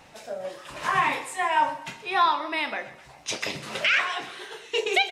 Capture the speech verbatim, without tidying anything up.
Alright, so y'all remember. Chicken.